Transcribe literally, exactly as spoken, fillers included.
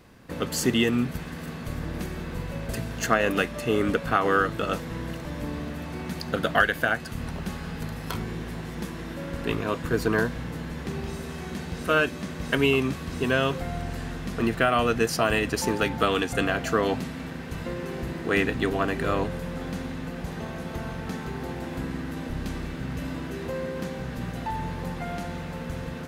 obsidian to try and like tame the power of the of the artifact being held prisoner. But I mean, you know, when you've got all of this on it, it just seems like bone is the natural way that you want to go.